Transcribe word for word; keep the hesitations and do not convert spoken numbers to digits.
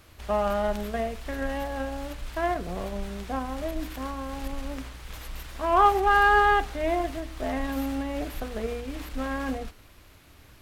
Fun Lake Caress, hello, darling town. All white is a San Feliz, mine is